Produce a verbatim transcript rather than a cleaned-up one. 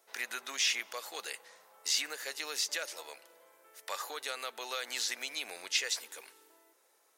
предыдущие походы Зина ходила с Дятловым. В походе она была незаменимым участником.